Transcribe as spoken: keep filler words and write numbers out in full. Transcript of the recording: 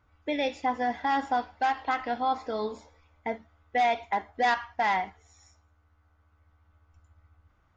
Village has a host of backpacker hostels and bed and breakfasts.